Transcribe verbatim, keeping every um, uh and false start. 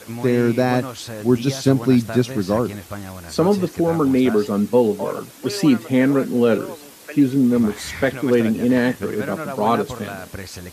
there that were just simply disregarded. Some of the former neighbors on Boulevard received handwritten letters accusing them of speculating inaccurately about the Broaddus family.